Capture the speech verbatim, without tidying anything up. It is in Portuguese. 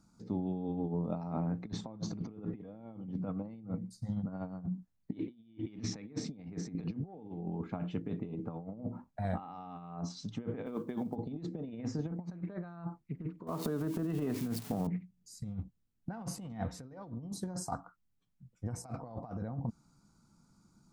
a, que eles falam de estrutura da pirâmide também, né? Na, e, e ele segue assim, é receita de bolo, o chat G P T. Então, é. a, se tiver, eu pego um pouquinho de experiência, já consegue pegar articulações da inteligência nesse ponto. Sim. Não, sim, é. Você lê alguns, você já saca. Você já sabe qual é o padrão.